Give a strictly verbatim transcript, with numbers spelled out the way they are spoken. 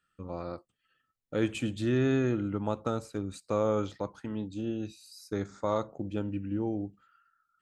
Ouais. À étudier, le matin c'est le stage, l'après-midi c'est fac ou bien biblio.